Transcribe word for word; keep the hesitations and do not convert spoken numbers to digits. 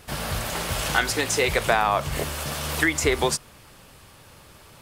I'm just gonna take about three tablespoons